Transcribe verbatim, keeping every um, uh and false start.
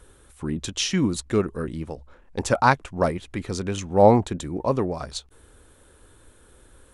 free to choose good or evil, and to act right because it is wrong to do otherwise.